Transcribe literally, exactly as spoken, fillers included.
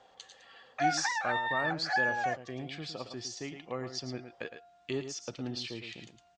These are crimes that affect the interests of the state or its administration.